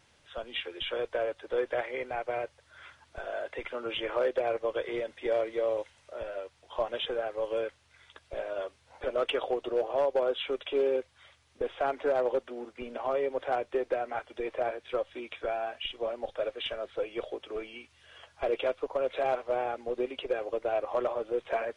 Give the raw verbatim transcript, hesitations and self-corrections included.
ثانی شده. شاید در ابتدای دهه نود تکنولوژی های در واقع ای ام پی آر یا خوانش در واقع پلاک خودروها باعث شد که به سمت در واقع دوربین های متعدد در محدوده طرح ترافیک و شیوه های مختلف شناسایی خودرویی حرکت بکنه طرح و مدلی که در واقع در حال حاضر طرح